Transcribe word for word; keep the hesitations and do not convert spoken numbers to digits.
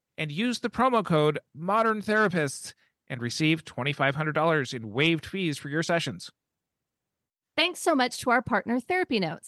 and use the promo code Modern Therapists and receive twenty-five hundred dollars in waived fees for your sessions. Thanks so much to our partner, Therapy Notes.